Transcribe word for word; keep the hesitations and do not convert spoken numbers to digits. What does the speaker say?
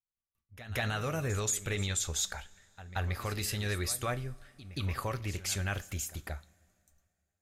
Ganadora de dos premios Oscar, al mejor diseño de vestuario y mejor dirección artística.